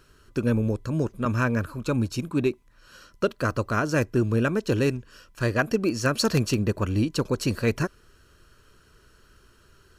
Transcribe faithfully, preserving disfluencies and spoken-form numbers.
Từ ngày mùng một tháng một năm hai nghìn không trăm mười chín quy định, tất cả tàu cá dài từ mười lăm mét trở lên phải gắn thiết bị giám sát hành trình để quản lý trong quá trình khai thác.